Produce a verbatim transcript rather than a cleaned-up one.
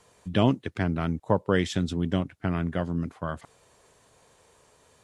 We don't depend on corporations and we don't depend on government for our